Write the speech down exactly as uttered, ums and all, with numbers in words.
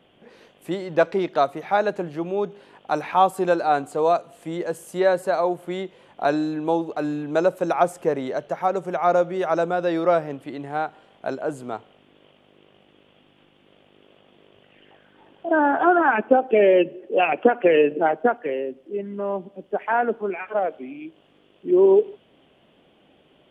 في دقيقة في حالة الجمود الحاصلة الآن سواء في السياسة أو في المو... الملف العسكري، التحالف العربي على ماذا يراهن في إنهاء الأزمة؟ أنا أعتقد أعتقد أعتقد إنه التحالف العربي يو